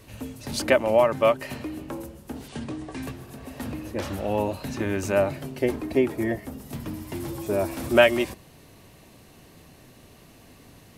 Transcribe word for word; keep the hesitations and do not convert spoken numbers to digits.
So just got my water buck. He's got some oil to his uh, cape, cape here. It's a Magnif